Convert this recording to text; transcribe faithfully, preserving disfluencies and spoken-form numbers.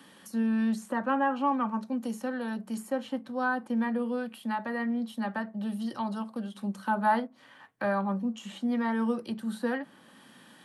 Ce si tu as plein d'argent, mais en fin de compte, tu es seul, heu, tu es seul chez toi, tu es malheureux, tu n'as pas d'amis, tu n'as pas de vie en dehors que de ton travail, heu, en fin de compte, tu finis malheureux et tout seul.